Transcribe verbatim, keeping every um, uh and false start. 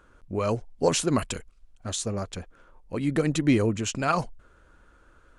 "Well, what's the matter?" asked the latter. "Are you going to be ill just now?"